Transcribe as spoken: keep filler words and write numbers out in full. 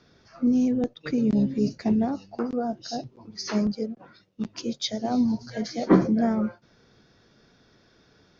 niba twiyumvikana kubaka urusengero mukicara mukajya inama